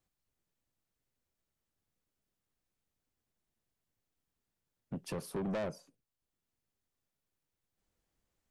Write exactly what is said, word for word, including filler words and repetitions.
अच्छा, सूरदास।